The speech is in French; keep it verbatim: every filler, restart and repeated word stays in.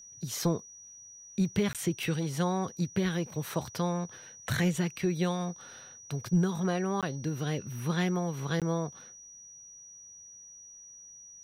ils sont hyper sécurisants, hyper réconfortants, très accueillants. Donc normalement, elle devrait vraiment, vraiment